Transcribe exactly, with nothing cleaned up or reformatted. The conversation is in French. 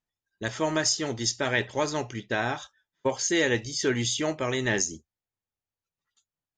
La formation disparaît trois ans plus tard, forcée à la dissolution par les nazis.